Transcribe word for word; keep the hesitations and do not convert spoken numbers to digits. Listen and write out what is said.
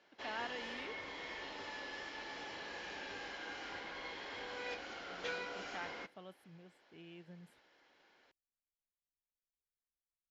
Cara aí. O Thiago falou assim, meus dedos.